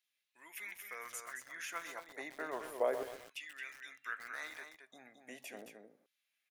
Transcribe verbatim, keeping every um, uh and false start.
Roofing felts are usually a paper or fiber material impregnated in bitumen.